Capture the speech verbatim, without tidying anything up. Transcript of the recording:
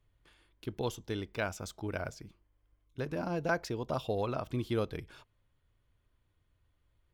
και πόσο τελικά σας κουράζει. Λέτε, α, εντάξει, εγώ τα έχω όλα, αυτή είναι η χειρότερη.